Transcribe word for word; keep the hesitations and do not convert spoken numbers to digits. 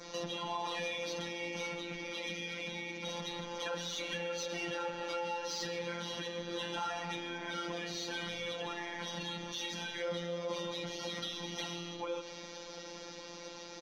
She's a girl with